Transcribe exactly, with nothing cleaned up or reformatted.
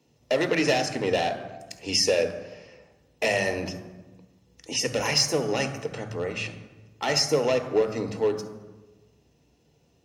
Everybody's asking me that, he said. And he said, but I still like the preparation. I still like working towards